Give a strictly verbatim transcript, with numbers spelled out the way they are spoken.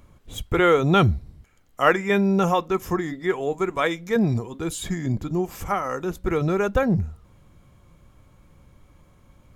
Sprøne. Elgen hadde flyget over veigen, og det synte noe fæle sprøne, retteren.